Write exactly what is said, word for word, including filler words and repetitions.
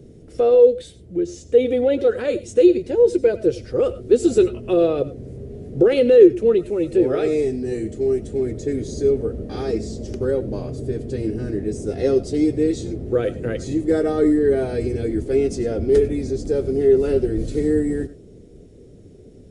folks, with Stevie Winkler. Hey, Stevie, tell us about this truck. This is an uh, brand new twenty twenty-two, brand right? Brand new twenty twenty-two Silver Ice Trail Boss fifteen hundred. It's the L T edition. Right, right. So you've got all your, uh, you know, your fancy amenities and stuff in here, leather interior.